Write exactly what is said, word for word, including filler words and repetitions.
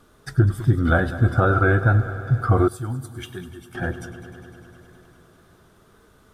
künftigen Leichtmetallrädern die Korrosionsbeständigkeit.